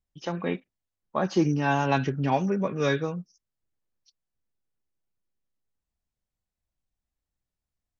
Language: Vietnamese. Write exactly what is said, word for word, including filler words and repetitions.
trong cái quá trình à, làm việc nhóm với mọi người không?